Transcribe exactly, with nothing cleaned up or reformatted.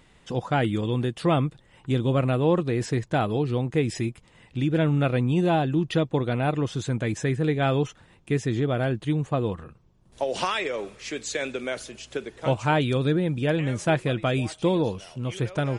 Ohio, donde Trump y el gobernador de ese estado, John Kasich, libran una reñida lucha por ganar los sesenta y seis delegados que se llevará el triunfador. Ohio debe enviar el mensaje al país. Todos nos están